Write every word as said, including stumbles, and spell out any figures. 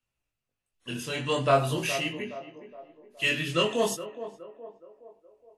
Eles são implantados um chip que eles não conseguem